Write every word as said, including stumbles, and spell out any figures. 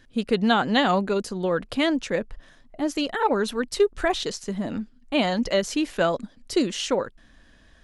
He could not now go to Lord Cantrip, as the hours were too precious to him, and, as he felt, too short.